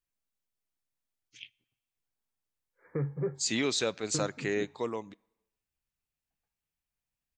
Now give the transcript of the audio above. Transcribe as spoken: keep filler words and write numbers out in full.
Sí, o sea, pensar que Colombia